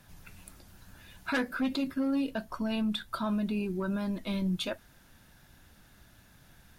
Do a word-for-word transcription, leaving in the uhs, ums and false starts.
Her critically acclaimed comedy Women in Jeopardy!